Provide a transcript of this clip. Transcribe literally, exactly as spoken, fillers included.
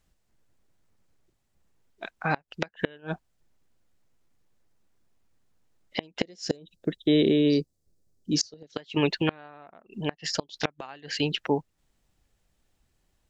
Ah, que bacana. É interessante porque isso reflete muito na, na questão do trabalho, assim, tipo,